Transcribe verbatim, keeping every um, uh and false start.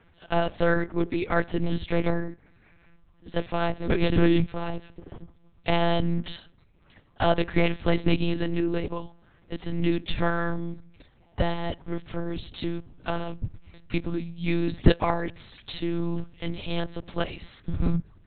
Uh, third would be Arts Administrator. Is that five? Are we going to do it five? And uh, the Creative Placemaking is a new label. It's a new term that refers to uh, people who use the arts to enhance a place. Mm-hmm.